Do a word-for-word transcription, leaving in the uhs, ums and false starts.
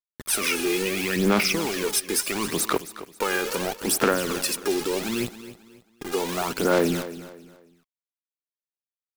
К сожалению, я не нашел ее в списке выпусков, поэтому устраивайтесь поудобней. Дом на окраине.